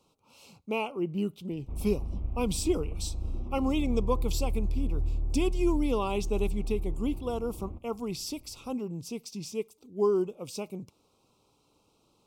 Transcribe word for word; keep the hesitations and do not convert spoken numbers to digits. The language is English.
Matt rebuked me. Phil, I'm serious. I'm reading the book of Second Peter. Did you realize that if you take a Greek letter from every six hundred sixty-sixth word of Second Peter,